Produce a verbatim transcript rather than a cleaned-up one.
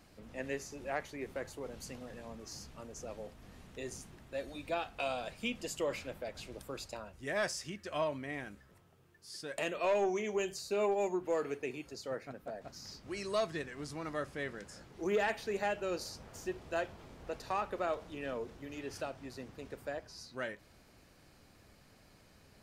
and this actually affects what I'm seeing right now on this on this level, is that we got uh, heat distortion effects for the first time. Yes, heat. Oh man. So, and oh, we went so overboard with the heat distortion effects. We loved it. It was one of our favorites. We actually had those that the talk about, you know, you need to stop using pink effects. Right.